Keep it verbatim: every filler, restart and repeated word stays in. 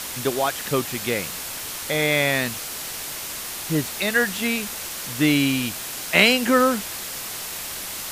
to watch coach a game. And his energy, the anger,